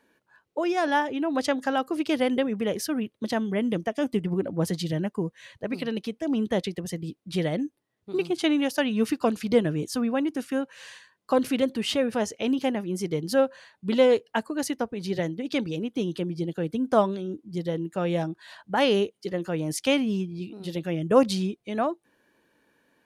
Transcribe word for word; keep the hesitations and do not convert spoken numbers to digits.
Oh yalah, you know, macam kalau aku fikir random, it be like so re- macam random. Takkan tiba-tiba nak buat pasal jiran aku. Tapi hmm. kerana kita minta cerita pasal di- jiran, hmm. you can share in your story. You feel confident of it. So we want you to feel confident to share with us any kind of incident. So bila aku kasih topik jiran tu, it can be anything. It can be jiran kau yang ting-tong, jiran kau yang baik, jiran kau yang scary, hmm. jiran kau yang dodgy, you know.